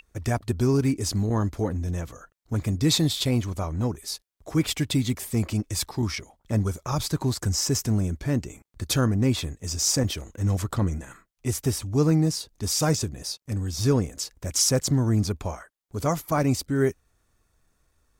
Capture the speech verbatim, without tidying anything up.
Adaptability is more important than ever. When conditions change without notice, quick strategic thinking is crucial. And with obstacles consistently impending, determination is essential in overcoming them. It's this willingness, decisiveness, and resilience that sets Marines apart. With our fighting spirit,